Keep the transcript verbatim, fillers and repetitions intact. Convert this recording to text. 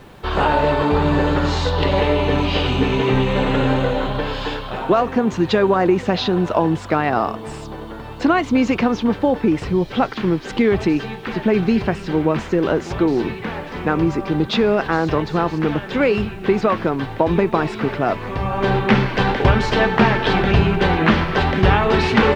Welcome to the Jo Whiley Sessions on Sky Arts. Tonight's music comes from a four-piece who were plucked from obscurity to play V Festival while still at school. Now musically mature and on to album number three, please welcome Bombay Bicycle Club. One step back, you leave it. Now it's you.